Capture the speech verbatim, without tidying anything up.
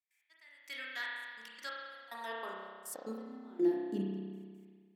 തരത്തിലുള്ള സംഗീതോപകരണങ്ങൾ കൊണ്ട് സമ്പന്നമാണ് ഇന്ത്യ.